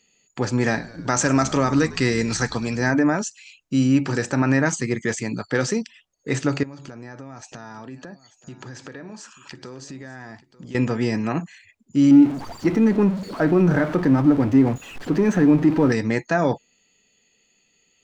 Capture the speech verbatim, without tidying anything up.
pues mira, va a ser más probable que nos recomienden además y pues de esta manera seguir creciendo. Pero sí, es lo que hemos planeado hasta ahorita y pues esperemos que todo siga yendo bien, ¿no? Y ya tiene algún, algún rato que no hablo contigo. ¿Tú tienes algún tipo de meta o